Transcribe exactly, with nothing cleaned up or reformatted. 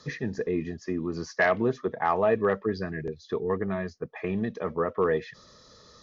Reparations Agency was established with Allied representatives to organize the payment of reparations.